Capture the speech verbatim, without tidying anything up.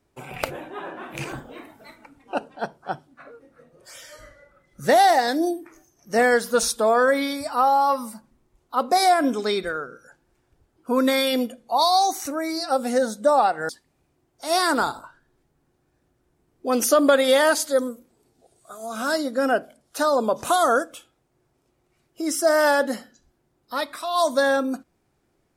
Then there's the story of a band leader who named all three of his daughters Anna. When somebody asked him, well, how are you going to tell them apart? He said, I call them